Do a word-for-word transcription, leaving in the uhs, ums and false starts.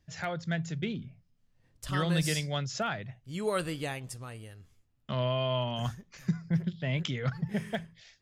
That's how it's meant to be. Thomas, you're only getting one side. You are the yang to my yin. Oh, thank you.